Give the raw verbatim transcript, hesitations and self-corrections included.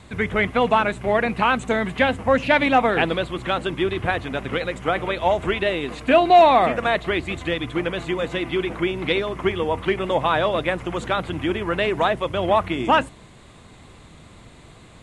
Between Phil Bonner's Ford and Tom Sturm's Just for Chevy Lovers. And the Miss Wisconsin Beauty Pageant at the Great Lakes Dragaway all three days. Still more. See the match race each day between the Miss U S A Beauty Queen Gail Creelo of Cleveland, Ohio against the Wisconsin Beauty Renee Rife of Milwaukee. Plus